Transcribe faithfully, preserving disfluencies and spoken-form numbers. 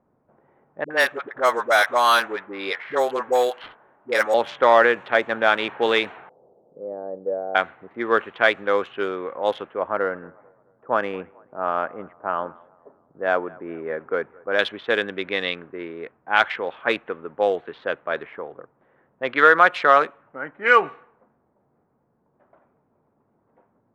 And then put the cover back on with the shoulder bolts, get them all started, tighten them down equally. And uh, if you were to tighten those to also to one hundred twenty uh, inch pounds, that would be uh, good. But as we said in the beginning, the actual height of the bolt is set by the shoulder. Thank you very much, Charlie. Thank you.